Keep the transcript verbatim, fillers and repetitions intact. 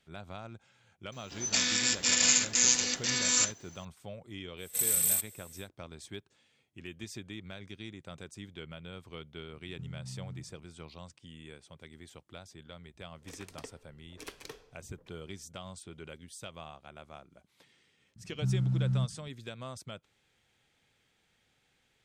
Laval. L'homme âgé, dans le début de la quarantaine, se serait cogné la tête dans le fond et aurait fait un arrêt cardiaque par la suite. Il est décédé malgré les tentatives de manœuvre de réanimation des services d'urgence qui sont arrivés sur place et l'homme était en visite dans sa famille à cette résidence de la rue Savard à Laval. Ce qui retient beaucoup d'attention, évidemment, ce matin,